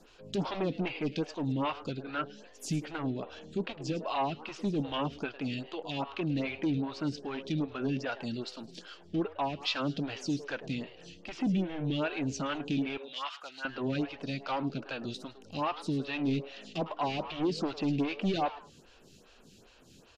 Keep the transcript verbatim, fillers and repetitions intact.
तो हमें अपने हेटर्स को माफ करना सीखना होगा, क्योंकि जब आप किसी को माफ करते हैं तो आपके नेगेटिव इमोशंस पॉजिटिव में बदल जाते हैं दोस्तों, और आप शांत महसूस करते हैं। किसी भी बीमार इंसान के लिए माफ करना दवाई की तरह काम करता है दोस्तों। आप सोचेंगे अब आप ये सोचेंगे कि आप